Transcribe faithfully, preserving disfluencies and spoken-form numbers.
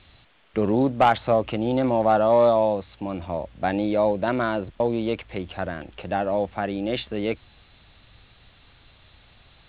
درود بر ساکنین ماورای آسمان ها. بنی آدم از بای یک پیکرند که در آفرینش ز یک